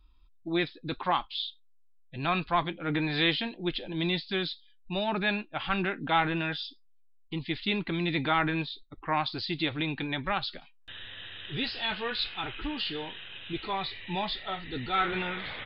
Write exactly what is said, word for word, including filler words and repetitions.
with the crops, a non-profit organization which administers more than one hundred gardeners in fifteen community gardens across the city of Lincoln, Nebraska. These efforts are crucial because most of the gardeners